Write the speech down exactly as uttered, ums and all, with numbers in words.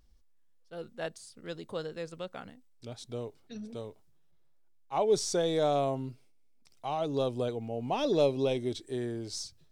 So that's really cool that there's a book on it. That's dope. Mm-hmm. That's dope. I would say um, our love language, well, my love language is